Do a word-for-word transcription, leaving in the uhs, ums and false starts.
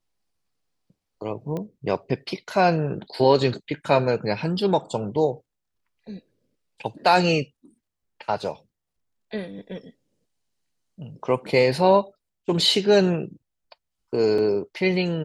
그러고 옆에 피칸, 구워진 그 피칸을 그냥 한 주먹 정도 응, 적당히 다져. 응, 응, 음, 그렇게 해서 좀 식은 그 필링